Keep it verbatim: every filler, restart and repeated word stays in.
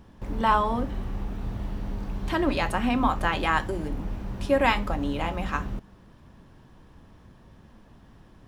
แล้วถ้าหนูอยากจะให้หมอจ่ายยาอื่นที่แรงกว่านี้ได้ไหมคะ